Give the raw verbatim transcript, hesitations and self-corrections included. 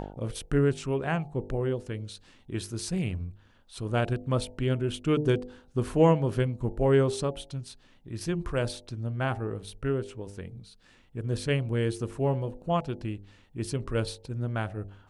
of spiritual and corporeal things is the same, so that it must be understood that the form of incorporeal substance is impressed in the matter of spiritual things, in the same way as the form of quantity is impressed in the matter